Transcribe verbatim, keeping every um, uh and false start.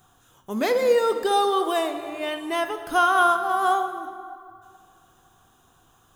Or maybe you'll go away and never call.